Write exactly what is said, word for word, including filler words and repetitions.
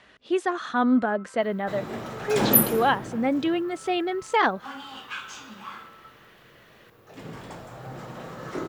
He's a humbug, said another, preaching to us and then doing the same himself.